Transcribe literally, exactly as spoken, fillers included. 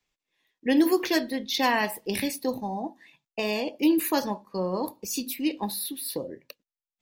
Le nouveau club de jazz et restaurant est, une fois encore, situé en sous-sol.